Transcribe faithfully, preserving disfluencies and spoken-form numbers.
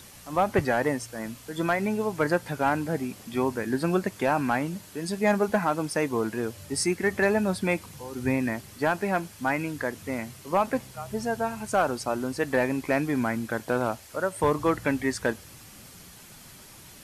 हम वहाँ पे जा रहे हैं इस टाइम। तो जो माइनिंग है वो बड़ा थकान भरी जॉब है। लुजंग बोलता क्या माइन? प्रिंस सुफियान बोलता हाँ तुम सही बोल रहे हो। जो सीक्रेट ट्रेल है उसमें एक और वेन है जहाँ पे हम माइनिंग करते हैं। तो वहाँ पे काफी ज्यादा हजारों सालों से ड्रैगन क्लैन भी माइन करता था और अब फोर गॉड कंट्रीज कर